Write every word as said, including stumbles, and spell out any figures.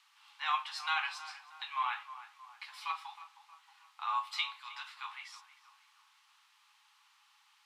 Now I've just noticed in my kerfluffle of technical difficulties